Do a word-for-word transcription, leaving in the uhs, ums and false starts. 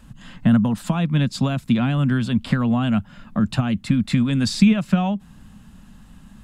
And about five minutes left. The Islanders and Carolina are tied two two. In the C F L,